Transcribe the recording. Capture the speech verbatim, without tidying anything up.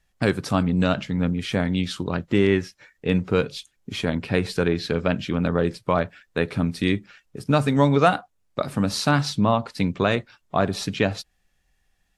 over time, you're nurturing them, you're sharing useful ideas, inputs, you're sharing case studies. So eventually when they're ready to buy, they come to you. There's nothing wrong with that. But from a SaaS marketing play, I'd suggest